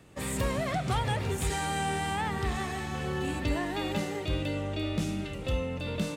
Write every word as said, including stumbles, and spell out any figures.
Bana güzel gider.